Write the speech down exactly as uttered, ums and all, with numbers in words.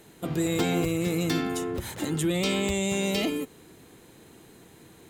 Binge and drink.